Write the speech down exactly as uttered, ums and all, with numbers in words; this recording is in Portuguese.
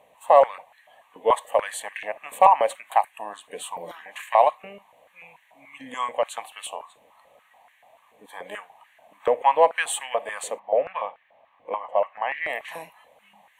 fala. Eu gosto de falar isso sempre, a gente não fala mais com quatorze pessoas, a gente fala com um milhão e quatrocentas pessoas. Entendeu? Então quando uma pessoa dessa bomba, ela vai falar com mais gente.